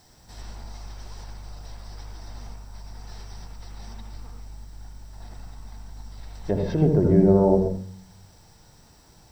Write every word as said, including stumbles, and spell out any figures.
休みという名の